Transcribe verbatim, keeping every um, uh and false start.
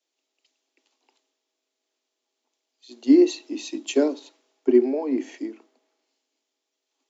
Здесь и сейчас прямой эфир.